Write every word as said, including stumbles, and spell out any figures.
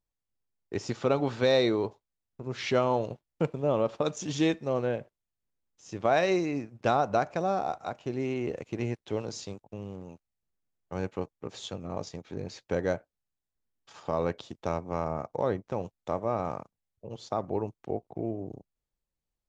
Esse frango velho no chão. Não, não vai falar desse jeito, não, né? Você vai dar, dar aquela, aquele, aquele retorno, assim, com a maneira pro- profissional, assim, por exemplo, você pega, fala que tava. Olha, então, tava com um sabor um pouco.